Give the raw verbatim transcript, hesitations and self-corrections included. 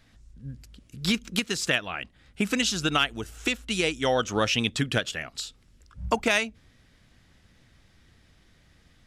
get, get this stat line. He finishes the night with fifty-eight yards rushing and two touchdowns. Okay.